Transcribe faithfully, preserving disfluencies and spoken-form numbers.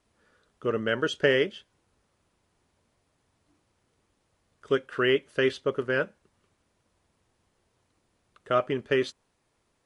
Go to Members page, click Create Facebook Event, copy and paste